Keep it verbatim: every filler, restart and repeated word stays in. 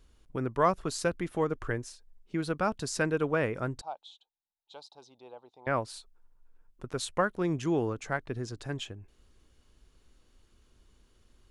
When the broth was set before the prince, he was about to send it away untouched, just as he did everything else, but the sparkling jewel attracted his attention.